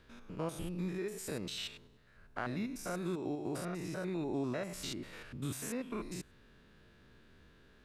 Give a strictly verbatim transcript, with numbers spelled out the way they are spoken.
Nosso interessante. Ali está o organizando o leste do centro